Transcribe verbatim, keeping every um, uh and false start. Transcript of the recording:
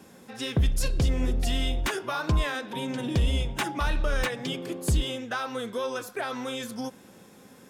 девять один один, во мне адреналин, Мальборо, никотин, да мой голос прямо из глубины.